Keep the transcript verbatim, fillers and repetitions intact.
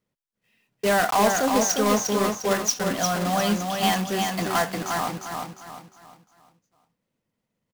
There are also there are historical, historical reports from Illinois, Illinois Kansas, and Arkansas. And Arkansas.